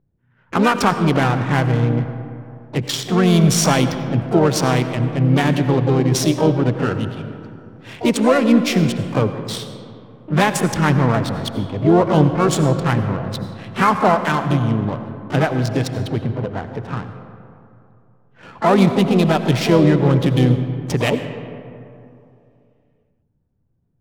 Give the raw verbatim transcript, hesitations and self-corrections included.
I'm not talking about having extreme sight and foresight and, and magical ability to see over the curve. You can't. It's where you choose to focus. That's the time horizon I speak of, your own personal time horizon. How far out do you look? Now, that was distance. We can put it back to time. Are you thinking about the show you're going to do today?